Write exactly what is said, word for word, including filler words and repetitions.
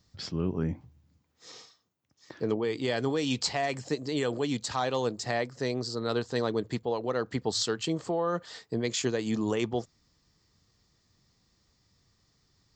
Absolutely. And the way, yeah, and the way you tag, th- you know, way you title and tag things is another thing. Like when people are, what are people searching for, and make sure that you label